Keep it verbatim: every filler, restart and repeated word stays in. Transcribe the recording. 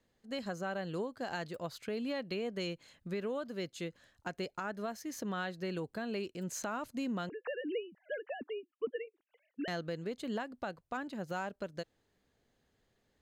ਦੇ ਹਜ਼ਾਰਾਂ ਲੋਕ ਅੱਜ ਆਸਟ੍ਰੇਲੀਆ ਡੇ ਦੇ ਵਿਰੋਧ ਵਿੱਚ ਅਤੇ ਆਦਿਵਾਸੀ ਸਮਾਜ ਦੇ ਲੋਕਾਂ ਲਈ ਇਨਸਾਫ ਦੀ ਮੰਗ ਕਰਨ ਲਈ ਸੜਕਾਂ ਤੇ ਉਤਰੇ। ਮੈਲਬਨ ਵਿੱਚ ਲਗਭਗ ਪੰਜ ਹਜ਼ਾਰ ਪ੍ਰਦਰਸ਼ਨ